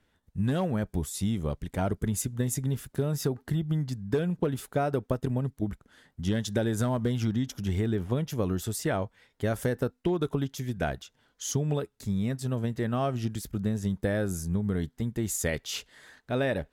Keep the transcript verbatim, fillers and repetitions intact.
Não é possível aplicar o princípio da insignificância ao crime de dano qualificado ao patrimônio público, diante da lesão a bem jurídico de relevante valor social, que afeta toda a coletividade. Súmula quinhentos e noventa e nove, jurisprudência em tese número oitenta e sete. Galera,